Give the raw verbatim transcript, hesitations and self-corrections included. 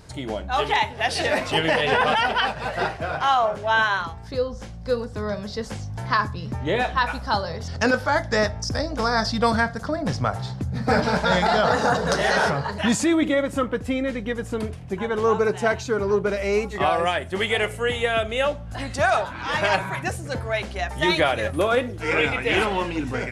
one. Okay, Jimmy, that's good. Jimmy made it. Oh, wow. Feels good with the room. It's just happy. Yeah. Happy colors. And the fact that stained glass, you don't have to clean as much. There you go. Yeah. You see, we gave it some patina to give it some, to give it a little bit of texture and a little bit of age. All right. Do we get a free uh, meal? You do. I got a free. This is a great gift. Thank you got you. it. Lloyd, break it down. You don't want me to break it.